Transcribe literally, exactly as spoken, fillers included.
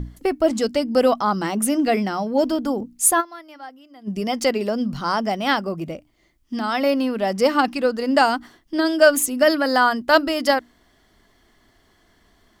Paper ಜೊತೆಗ್ ಬರೋ ಆ ಮ್ಯಾಗಜೀನ್‌ಗಳ್ನ ಓದೋದು ಸಾಮಾನ್ಯವಾಗಿ ನನ್ ದಿನಚರಿಲೊಂದ್ ಭಾಗನೇ ಆಗೋಗಿದೆ. ನಾಳೆ ನೀವ್ ರಜೆ ಹಾಕಿರೋದ್ರಿಂದ ನಂಗವ್ ಸಿಗಲ್ವಲ ಅಂತ ಬೇಜಾರು.